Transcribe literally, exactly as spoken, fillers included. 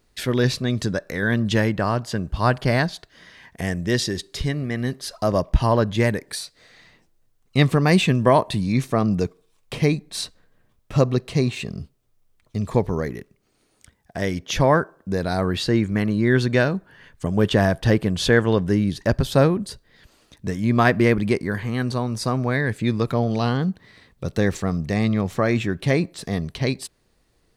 Thanks for listening to the Aaron J. Dodson podcast, and this is ten minutes of apologetics. Information brought to you from the Cates Publication Incorporated, a chart that I received many years ago, from which I have taken several of these episodes that you might be able to get your hands on somewhere if you look online, but they're from Daniel Fraser Cates and Cates.